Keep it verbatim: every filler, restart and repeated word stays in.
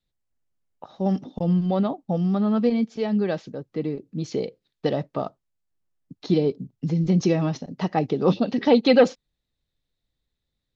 本、本物本物のベネチアングラスが売ってる店行ったらやっぱ綺麗、全然違いましたね。高いけど、高いけど